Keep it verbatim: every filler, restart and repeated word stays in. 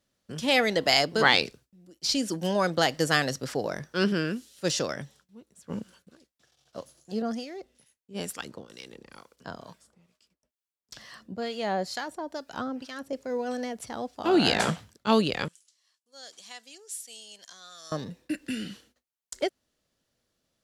carrying the bag. But right. she's worn black designers before. Mm-hmm. For sure. What is wrong? Oh, you don't hear it? Yeah, it's like going in and out. Oh. But yeah, shouts out to um, Beyonce for rolling that Telfar. Oh yeah. Oh yeah. Look, have you seen um it's